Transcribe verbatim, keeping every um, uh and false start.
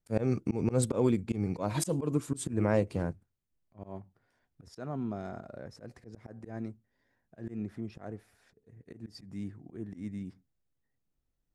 فاهم؟ مناسبة أوي للجيمنج، وعلى حسب برضو الفلوس اللي معاك يعني. اه، بس انا لما سألت كذا حد يعني قال لي ان في مش عارف ال سي دي و ال اي دي.